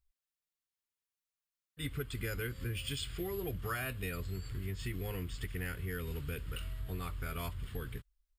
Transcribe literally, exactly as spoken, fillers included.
Put together. There's just four little brad nails, and you can see one of them sticking out here a little bit, but I'll knock that off before it gets